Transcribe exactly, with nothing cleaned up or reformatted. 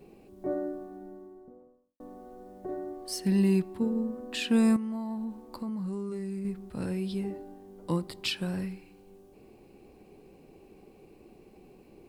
Сліпучим оком глипає от чай.